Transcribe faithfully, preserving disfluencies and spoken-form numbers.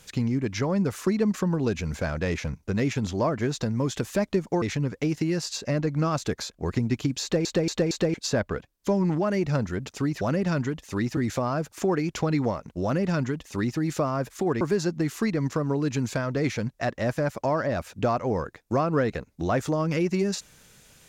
asking you to join the Freedom From Religion Foundation, the nation's largest and most effective organization of atheists and agnostics, working to keep state, state, state, state separate. Phone one eight hundred, three three five, four zero two one, one eight hundred, three three five, four zero, or visit the Freedom From Religion Foundation at F F R F dot org. Ron Reagan, lifelong atheist.